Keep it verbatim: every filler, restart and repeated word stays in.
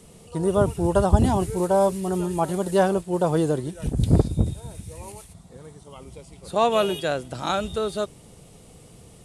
কিন্তু এবার পুরোটা তো হয়নি, এখন পুরোটা মানে মাটি ফাটি দেওয়া হলে পুরোটা হয়ে যেত আর কি। সব আলু চাষ, ধান তো সব